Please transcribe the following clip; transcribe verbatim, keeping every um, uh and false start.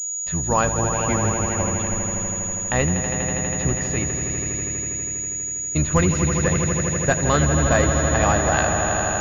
to rival human intelligence, and to exceed it. In twenty sixteen, that London-based A I lab